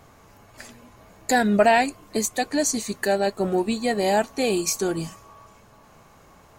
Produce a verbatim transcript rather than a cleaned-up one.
Cambrai está clasificada como Villa de Arte e Historia.